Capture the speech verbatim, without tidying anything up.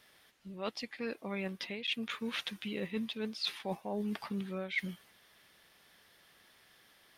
Vertical orientation proved to be a hindrance for home conversion.